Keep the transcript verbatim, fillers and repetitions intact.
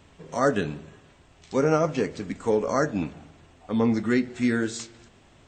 Arden. What an object to be called Arden among the great peers